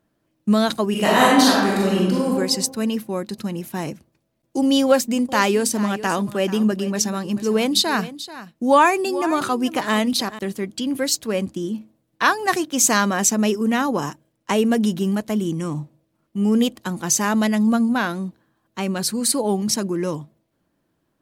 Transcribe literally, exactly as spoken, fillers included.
Mga Kawikaan, chapter twenty-two, verses twenty-four to twenty-five. Umiwas din tayo sa mga taong pwedeng maging masamang impluensya. Warning ng mga Kawikaan, chapter thirteen, verse twenty, ang nakikisama sa may unawa ay magiging matalino. Ngunit ang kasama ng mangmang ay masusuong sa gulo.